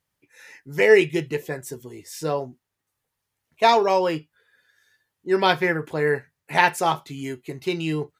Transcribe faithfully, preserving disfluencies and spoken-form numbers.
very good defensively. So, Cal Raleigh, you're my favorite player. Hats off to you. Continue